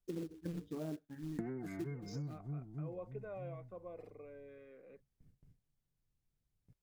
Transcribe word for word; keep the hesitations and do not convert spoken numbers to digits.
سؤال فاهمني. آه، آه، هو كده يعتبر آه،